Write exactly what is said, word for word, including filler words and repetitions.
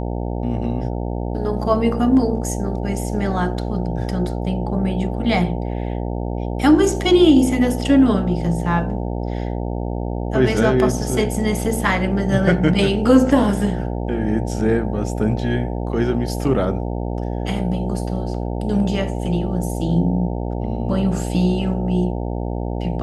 Uhum. Tu não come com a mão, senão tu vai se melar tudo. Então tu tem que comer de colher. É uma experiência gastronômica, sabe? Pois Talvez é, ela eu ia possa ser dizer. desnecessária, mas ela é bem gostosa. Eu ia dizer bastante coisa misturada. É bem gostoso. Num dia frio, assim, põe um Hum, filme,